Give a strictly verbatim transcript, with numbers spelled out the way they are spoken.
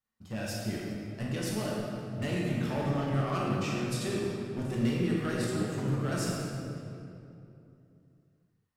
Cast two. And guess what? Now you can call them on your auto insurance too with the Name Your Price tool from Progressive.